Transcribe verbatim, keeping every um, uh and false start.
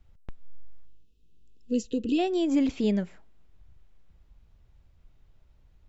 выступление дельфинов